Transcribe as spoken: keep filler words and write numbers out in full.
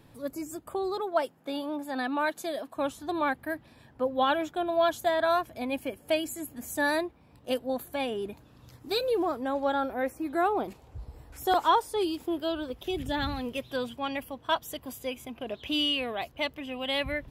with these cool little white things, and I marked it, of course, with a marker, but water's going to wash that off, and if it faces the sun, it will fade. Then you won't know what on earth you're growing. So also you can go to the kids aisle and get those wonderful popsicle sticks and put a pea or ripe peppers or whatever.